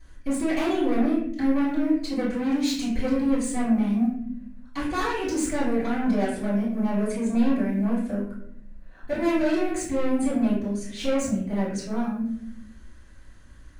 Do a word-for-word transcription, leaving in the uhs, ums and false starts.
Is there any limit, I wonder, to the brutish stupidity of some men? I thought I had discovered Armadale's limit when I was his neighbor in Norfolk, but my later experience in Naples shows me that I was wrong.